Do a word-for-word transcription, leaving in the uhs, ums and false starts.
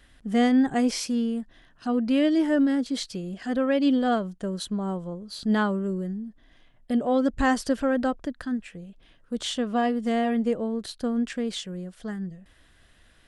Then I see how dearly Her Majesty had already loved those marvels, now ruined, and all the past of her adopted country, which survived there in the old stone tracery of Flanders.